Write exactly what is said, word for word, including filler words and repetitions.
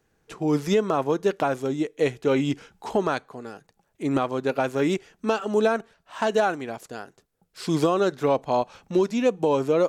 توزیع مواد غذایی اهدایی کمک کنند. این مواد غذایی معمولاً هدر می رفتند. سوزانا دراپا، مدیر بازار